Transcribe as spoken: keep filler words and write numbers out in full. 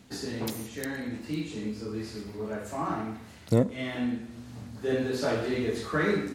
sharing the teachings, at least of what I find, yeah. and then this idea gets crazy.